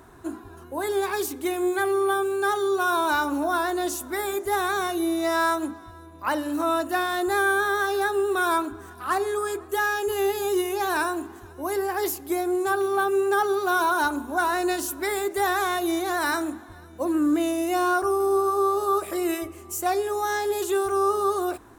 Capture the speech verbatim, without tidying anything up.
والعشق من الله من الله وانا شبيدايا عالهدانا يما عالودانية. والعشق من الله من الله وانا شبيدايا أمي يا روحي سلوى لجروح